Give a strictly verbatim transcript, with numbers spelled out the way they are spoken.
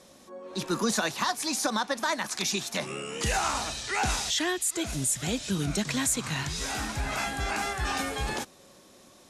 Ich begrüße euch herzlich zur Muppet Weihnachtsgeschichte. Charles Dickens, weltberühmter Klassiker.